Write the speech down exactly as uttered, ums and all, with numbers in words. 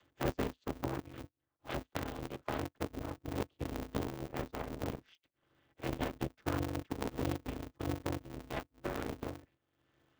As a subordinate, I found if I could not make him do as I wished, and had determined to relieve him from doing that very day.